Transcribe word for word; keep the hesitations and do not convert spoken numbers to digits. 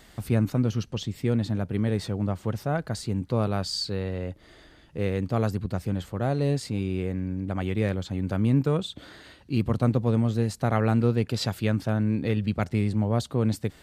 afianzando sus posiciones en la primera y segunda fuerza, casi en todas las eh, eh, en todas las diputaciones forales y en la mayoría de los ayuntamientos, y por tanto podemos estar hablando de que se afianzan el bipartidismo vasco en este